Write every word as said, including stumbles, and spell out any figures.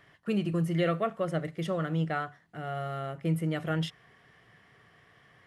Quindi ti consiglierò qualcosa perché c'ho un'amica, uhm, che insegna france